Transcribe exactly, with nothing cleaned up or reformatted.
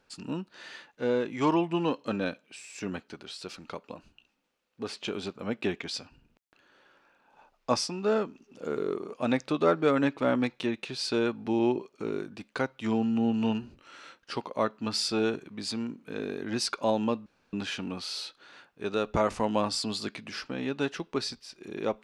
e, yorulduğunu öne sürmektedir Stephen Kaplan. Basitçe özetlemek gerekirse. Aslında e, anekdotal bir örnek vermek gerekirse bu e, dikkat yoğunluğunun çok artması bizim e, risk alma danışımız ya da performansımızdaki düşme ya da çok basit e, yaptığımız